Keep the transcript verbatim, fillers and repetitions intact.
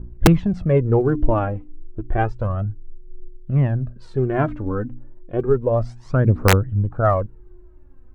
Patience made no reply, but passed on, and, soon afterward, Edward lost sight of her in the crowd.